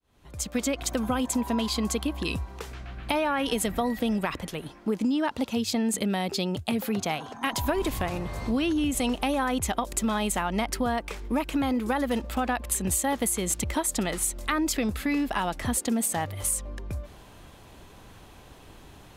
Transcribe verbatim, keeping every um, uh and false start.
to predict the right information to give you. A I is evolving rapidly, with new applications emerging every day. At Vodafone, we're using A I to optimize our network, recommend relevant products and services to customers, and to improve our customer service.